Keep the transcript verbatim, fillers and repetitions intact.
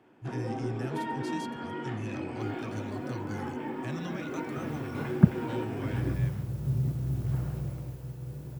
øh, i en nærmest grotesk retning her over den her lockdown-periode. Han er normalt ret klar over det, og øh,